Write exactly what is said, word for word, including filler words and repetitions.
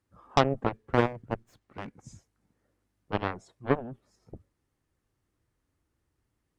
hunt their prey with springs, whereas wolves